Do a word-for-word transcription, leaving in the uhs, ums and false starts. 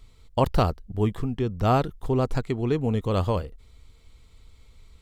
অর্থাৎ বৈকুণ্ঠের দ্বার খোলা থাকে বলে মনে করা হয়।